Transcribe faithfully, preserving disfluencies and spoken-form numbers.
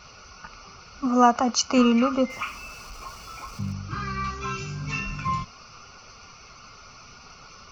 Влад а четыре любит.